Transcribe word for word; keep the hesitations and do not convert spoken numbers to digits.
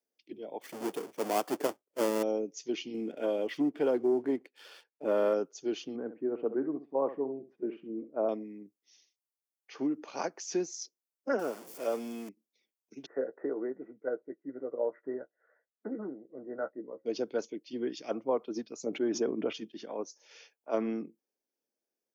Ich bin ja auch studierter Informatiker, äh, zwischen äh, Schulpädagogik, äh, zwischen empirischer Bildungsforschung, zwischen ähm, Schulpraxis äh, ähm, und der theoretischen Perspektive da drauf stehe. Und je nachdem, aus welcher Perspektive ich antworte, sieht das natürlich sehr unterschiedlich aus. Ähm,